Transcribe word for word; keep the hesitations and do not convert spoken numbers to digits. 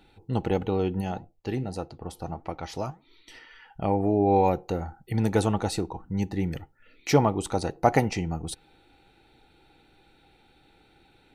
Ну, приобрел ее дня три назад, просто она пока шла. Вот. Именно газонокосилку, не триммер. Что могу сказать? Пока ничего не могу сказать.